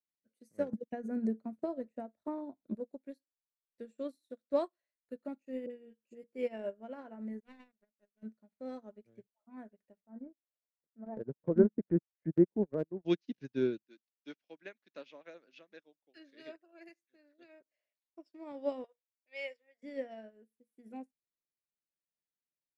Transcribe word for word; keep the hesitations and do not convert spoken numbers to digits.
Tu sors Ouais. de ta zone de confort et tu apprends beaucoup plus de choses sur toi que quand tu tu étais, heu, voilà, à la maison, dans ta zone de confort avec Ouais. tes parents, avec ta famille. Voilà. Et le problème, c'est que tu découvres un nouveau type de de de problème que tu as genre jamais Je te rencontré. jure, ouais, je te jure. Franchement, waouh! Mais je me dis, heu, ces six ans